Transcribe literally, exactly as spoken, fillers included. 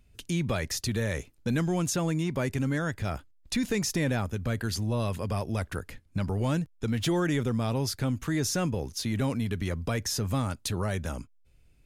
E-bikes today, the number one selling e-bike in America. Two things stand out that bikers love about Lectric. Number one, the majority of their models come pre-assembled, so you don't need to be a bike savant to ride them.